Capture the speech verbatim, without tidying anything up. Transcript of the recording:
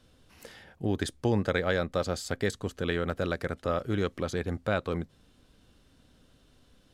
Uutispuntari ajan tasassa keskustelijoina tällä kertaa ylioppilaslehden päätoimittaja